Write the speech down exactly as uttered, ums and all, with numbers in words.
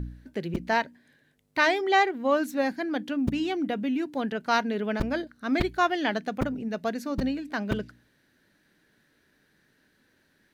தெரிவித்தார். Daimler, Volkswagen மற்றும் B M W போன்ற கார் நிறுவனங்கள் அமெரிக்காவில் நடத்தப்படும் இந்த பரிசோதனையில் தங்களுக்கு